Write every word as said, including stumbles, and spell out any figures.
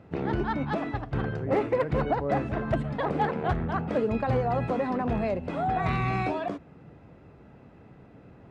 Yo nunca le he llevado flores a una mujer.